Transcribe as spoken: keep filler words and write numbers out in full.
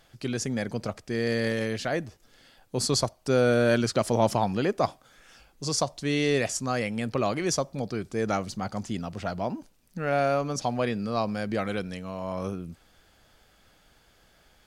skulle signere kontrakt i Skeid. Og så satt, eller skal i hvert fall ha forhandlet litt da. Og så satt vi resten av gjengen på laget. Vi satt på en måte ute i der som er kantina på Skeibanen. Mens han var inne da med Bjarne Rønning og